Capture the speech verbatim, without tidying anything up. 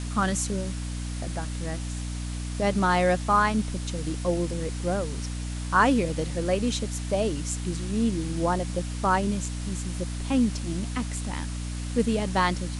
"Connoisseur," said Doctor X, "you admire a fine picture the older it grows. I hear that her ladyship's face is really one of the finest pieces of painting extant, with the advantage